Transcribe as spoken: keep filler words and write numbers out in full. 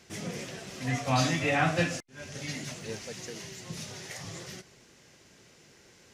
this colony, they have that